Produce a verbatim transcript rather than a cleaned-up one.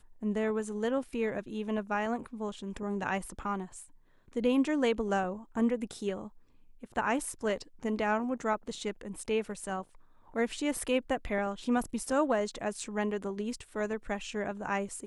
and there was little fear of even a violent convulsion throwing the ice upon us. The danger lay below, under the keel. If the ice split, then down would drop the ship and stave herself, or if she escaped that peril, she must be so wedged as to render the least further pressure of the ice